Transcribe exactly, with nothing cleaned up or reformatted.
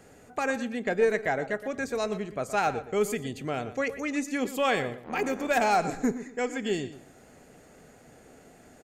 Para de brincadeira, cara. O que aconteceu lá no vídeo passado foi o seguinte, mano. Foi o início de um sonho, mas deu tudo errado. É o seguinte.